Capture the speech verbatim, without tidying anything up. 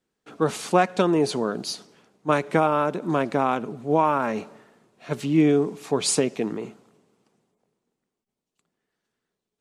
Reflect on these words. My God, my God, why have you forsaken me?